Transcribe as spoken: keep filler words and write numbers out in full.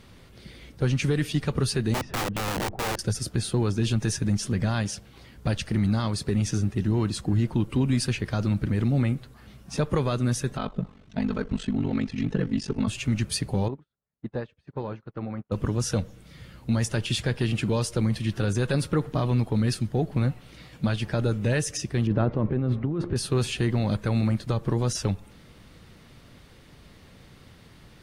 Então a gente verifica a procedência de dessas pessoas, desde antecedentes legais, parte criminal, experiências anteriores, currículo, tudo isso é checado no primeiro momento. Se aprovado nessa etapa, ainda vai para um segundo momento de entrevista com o nosso time de psicólogos e teste psicológico até o momento da aprovação. Uma estatística que a gente gosta muito de trazer, até nos preocupava no começo um pouco, né? Mas de cada dez que se candidatam, apenas duas pessoas chegam até o momento da aprovação.